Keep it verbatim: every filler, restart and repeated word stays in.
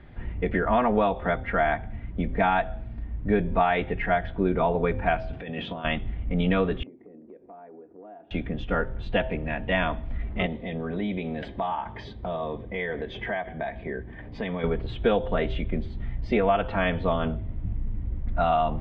If you're on a well prep track, you've got good bite, the track's glued all the way past the finish line, and you know that you can get by with less, you can start stepping that down and, and relieving this box of air that's trapped back here. Same way with the spill plates. You can see a lot of times on um,